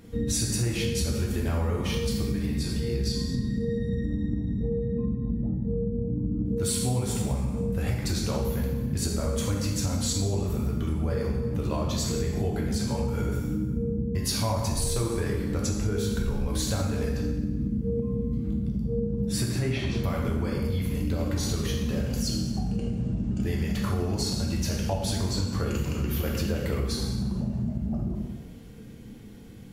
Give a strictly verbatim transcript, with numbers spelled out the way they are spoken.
Cetaceans have lived in our oceans for millions of years. The smallest one, the Hector's dolphin, is about twenty times smaller than the blue whale, the largest living organism on Earth. Its heart is so big that a person could almost stand in it. Cetaceans find their way even in darkest ocean depths. They emit calls and detect obstacles and prey from the reflected echoes.